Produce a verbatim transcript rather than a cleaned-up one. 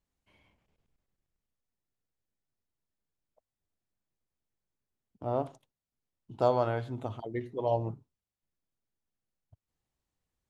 اه طبعا يا باشا، انت حريف طول عمرك.